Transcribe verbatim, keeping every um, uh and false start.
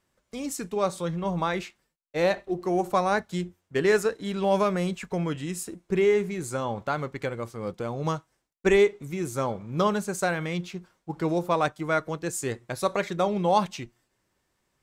Em situações normais, é o que eu vou falar aqui, beleza? E, novamente, como eu disse, previsão, tá, meu pequeno gafanhoto? É uma previsão. Não necessariamente o que eu vou falar aqui vai acontecer. É só para te dar um norte